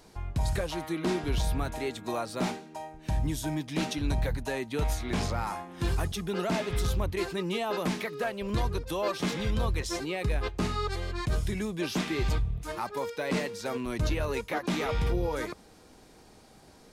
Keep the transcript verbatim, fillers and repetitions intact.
Скажи, ты любишь смотреть в глаза, незамедлительно, когда идет слеза. А тебе нравится смотреть на небо, когда немного дождь, немного снега. Ты любишь петь, а повторять за мной делай, как я, пой.